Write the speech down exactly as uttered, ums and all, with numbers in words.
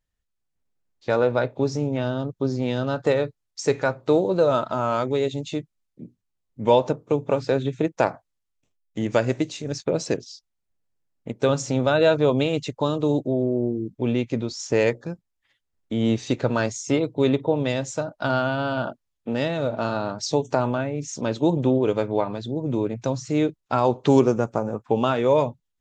que ela vai cozinhando, cozinhando até secar toda a água e a gente volta para o processo de fritar e vai repetindo esse processo. Então, assim, variavelmente, quando o, o líquido seca e fica mais seco, ele começa a, né, a soltar mais, mais gordura, vai voar mais gordura. Então, se a altura da panela for maior,